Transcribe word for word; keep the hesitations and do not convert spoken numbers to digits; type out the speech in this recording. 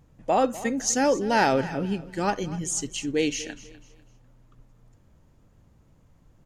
Bob thinks out loud how he got in his situation.